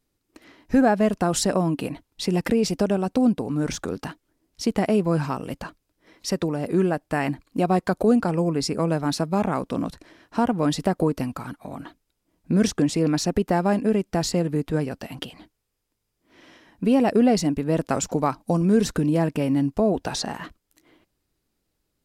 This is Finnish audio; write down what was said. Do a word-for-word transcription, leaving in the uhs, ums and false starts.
Hyvä vertaus se onkin, sillä kriisi todella tuntuu myrskyltä. Sitä ei voi hallita. Se tulee yllättäen, ja vaikka kuinka luulisi olevansa varautunut, harvoin sitä kuitenkaan on. Myrskyn silmässä pitää vain yrittää selviytyä jotenkin. Vielä yleisempi vertauskuva on myrskyn jälkeinen poutasää.